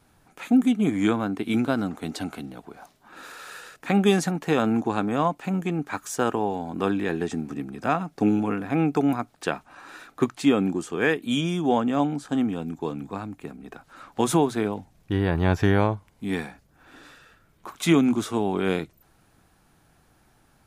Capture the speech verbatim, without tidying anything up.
펭귄이 위험한데 인간은 괜찮겠냐고요. 펭귄 생태 연구하며 펭귄 박사로 널리 알려진 분입니다. 동물 행동학자 극지연구소의 이원영 선임연구원과 함께합니다. 어서 오세요. 예, 안녕하세요. 예, 극지연구소의